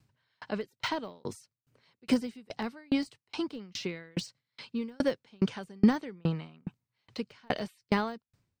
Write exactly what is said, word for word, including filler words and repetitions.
of its petals, because if you've ever used pinking shears, you know that pink has another meaning, to cut a scalloped